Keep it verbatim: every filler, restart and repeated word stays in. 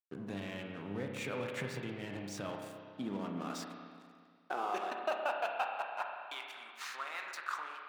than rich electricity man himself, Elon Musk. Uh, if you plan to clean,